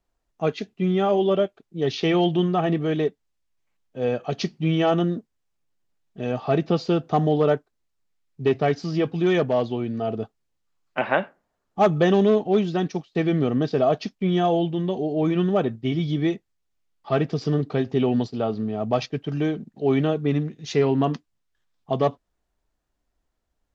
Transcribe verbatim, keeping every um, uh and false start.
Açık dünya olarak ya şey olduğunda hani böyle e, açık dünyanın e, haritası tam olarak detaysız yapılıyor ya bazı oyunlarda. Aha. Abi ben onu o yüzden çok sevemiyorum. Mesela açık dünya olduğunda o oyunun var ya deli gibi haritasının kaliteli olması lazım ya. Başka türlü oyuna benim şey olmam adapte